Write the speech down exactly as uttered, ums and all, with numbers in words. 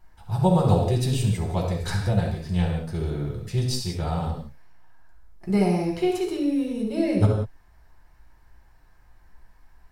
한 번만 더 업데이트 해주시면 좋을 것 같아요. 간단하게 그냥 그 피에이치디가 네, 피에이치디는